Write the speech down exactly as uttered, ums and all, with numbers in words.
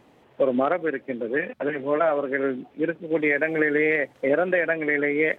ஒரு மரபு இருக்கின்றது. அதே போல அவர்கள் இருக்கக்கூடிய இடங்களிலேயே, இறந்த இடங்களிலேயே